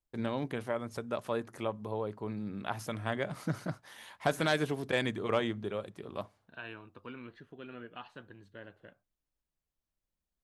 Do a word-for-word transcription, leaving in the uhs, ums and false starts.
ان ممكن فعلا تصدق فايت كلاب هو يكون احسن حاجة. حاسس ان عايز اشوفه تاني دي قريب دلوقتي والله. ايوه، انت كل ما بتشوفه كل ما بيبقى احسن بالنسبه لك فعلا.